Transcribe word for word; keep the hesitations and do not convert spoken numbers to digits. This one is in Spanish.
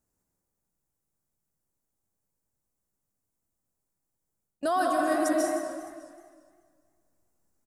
No, yo me he visto,